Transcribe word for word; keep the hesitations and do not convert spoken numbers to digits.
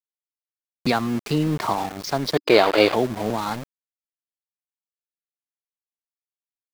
任天堂新出嘅遊戲好唔好玩